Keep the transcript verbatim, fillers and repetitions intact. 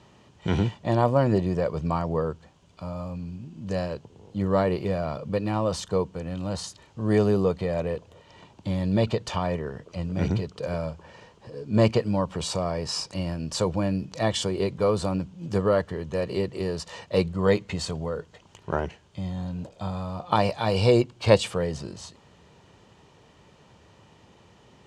Mm-hmm. And I've learned to do that with my work, um, that you write it, yeah, but now let's scope it and let's really look at it and make it tighter and make mm-hmm. it uh, make it more precise. And so when actually it goes on the, the record that it is a great piece of work. Right. And uh, I, I hate catchphrases.